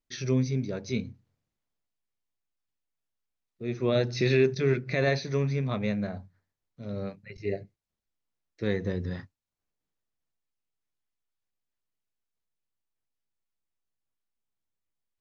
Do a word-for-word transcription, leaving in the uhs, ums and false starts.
市中心比较近，所以说其实就是开在市中心旁边的，呃，那些，对对对，